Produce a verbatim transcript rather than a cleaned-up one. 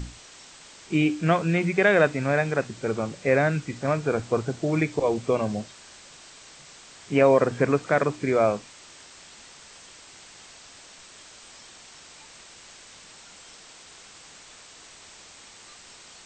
Y no, ni siquiera gratis, no eran gratis, perdón, eran sistemas de transporte público autónomos y aborrecer los carros privados.